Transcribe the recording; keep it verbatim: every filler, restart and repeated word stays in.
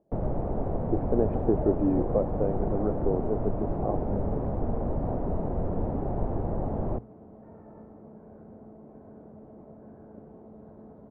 He finished his review by saying that the record was a disheartening experience.